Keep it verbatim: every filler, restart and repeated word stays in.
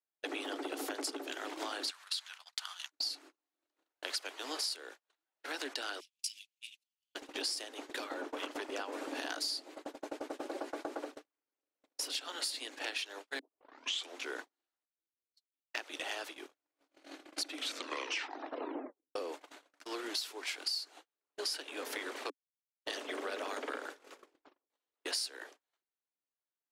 being on the offensive and our lives are risked at all times. I expect no less, sir. I'd rather die than just standing guard waiting for the hour to pass. Such honesty and passion are rare, soldier. Happy to have you. Speak to the mate. Oh, the LaRue's fortress. He'll set you up for your post and your red armor. Yes, sir.